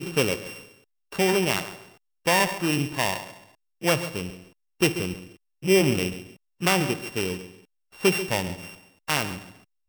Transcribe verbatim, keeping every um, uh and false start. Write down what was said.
Phillips. Calling out. Bath Green Park. Weston. Bitton. Warmley. Mangotsfield. Fish Ponds. And